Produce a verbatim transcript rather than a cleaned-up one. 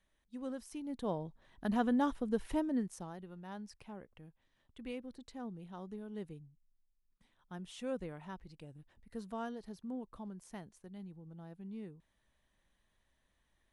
You will have seen it all, and have enough of the feminine side of a man's character to be able to tell me how they are living. I am sure they are happy together, because Violet has more common sense than any woman I ever knew.